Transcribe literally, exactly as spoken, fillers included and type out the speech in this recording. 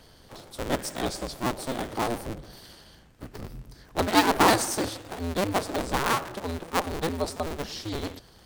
zuletzt erst das Wort zu ergreifen. Und er erweist sich in dem, was er sagt und auch in dem, was dann geschieht,